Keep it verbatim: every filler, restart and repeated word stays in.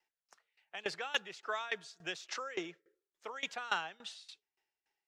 And as God describes this tree three times